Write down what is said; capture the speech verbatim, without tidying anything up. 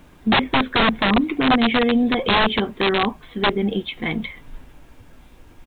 This is confirmed by measuring the age of the rocks within each bend.